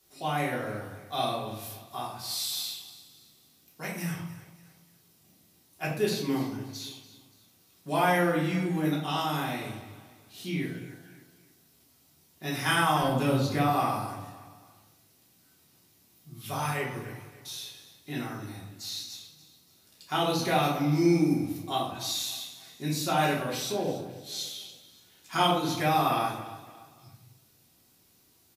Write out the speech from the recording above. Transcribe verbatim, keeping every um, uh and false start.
choir of us right now, at this moment. Why are you and I here? And how does God vibrate in our midst? How does God move us inside of our souls? How does God